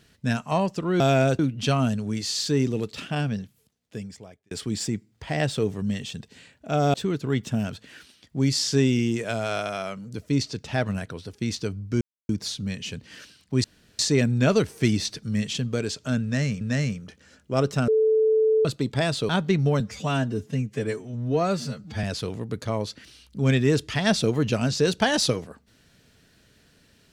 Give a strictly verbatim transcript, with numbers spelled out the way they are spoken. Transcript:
Now, all through uh, John, we see little timing things like this. We see Passover mentioned uh, two or three times. We see uh, the Feast of Tabernacles, the Feast of Booths mentioned. We see another feast mentioned, but it's unnamed. Named. A lot of times it must be Passover. I'd be more inclined to think that it wasn't Passover, because when it is Passover, John says Passover.